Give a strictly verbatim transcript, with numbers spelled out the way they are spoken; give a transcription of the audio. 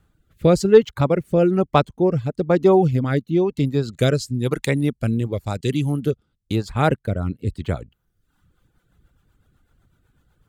فٲصلٕچ خبر پھٔہلنہٕ پتہٕ کوٚر ہتہٕ بٔدیٚو حٮ۪مایتِیو تِہنٛدِس گھرس نیٚبرٕ کنہِ پننہِ وفادٲری ہُنٛد اِظہار کران احتِجاج۔